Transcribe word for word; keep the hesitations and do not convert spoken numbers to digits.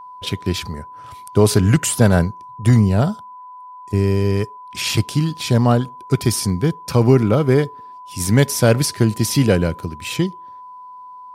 gerçekleşmiyor. Dolayısıyla lüks denen dünya e, şekil şemal ötesinde tavırla ve hizmet servis kalitesiyle alakalı bir şey.